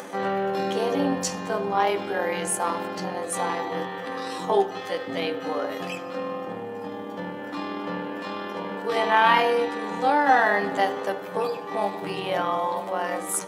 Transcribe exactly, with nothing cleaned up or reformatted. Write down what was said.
getting to the library as often as I would hope that they would. When I learned that the bookmobile was